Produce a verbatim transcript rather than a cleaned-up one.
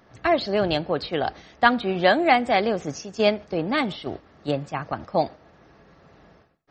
二十六年过去了，当局仍然在六四期间对难属严加管控。